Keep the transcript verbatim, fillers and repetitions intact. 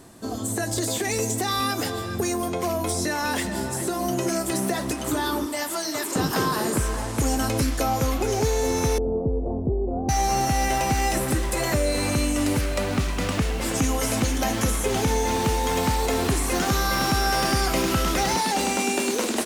Such a strange time, we were both shy, so nervous that the ground never left our eyes. When I think all the ways today, you were sweet like the sun.